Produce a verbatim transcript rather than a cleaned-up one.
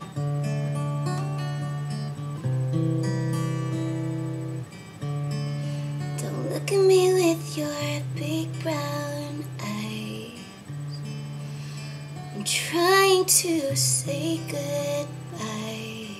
Don't look at me with your big brown eyes. I'm trying to say goodbye.